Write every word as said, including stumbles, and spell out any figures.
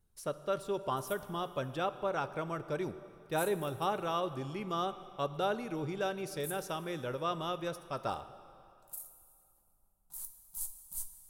સત્તરસો પાંસઠમાં પંજાબ પર આક્રમણ કર્યું ત્યારે મલ્હાર રાવ દિલ્હીમાં અબ્દાલી રોહિલાની સેના સામે લડવામાં વ્યસ્ત હતા.